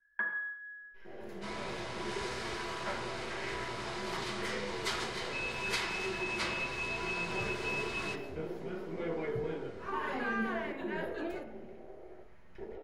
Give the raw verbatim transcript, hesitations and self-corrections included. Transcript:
That's, that's my wife, Linda. Hi. Hi.